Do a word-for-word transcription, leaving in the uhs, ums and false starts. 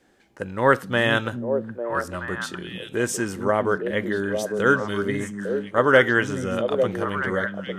The Northman, Northman is number two. This is Robert Eggers' third movie. Robert Eggers is an up-and-coming director.